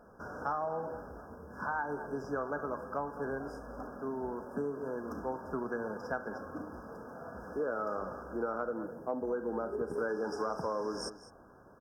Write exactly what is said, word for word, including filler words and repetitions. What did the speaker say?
How high is your level of confidence to being able to go through the championship? Yeah, you know, I had an unbelievable match yesterday against Rafa. It was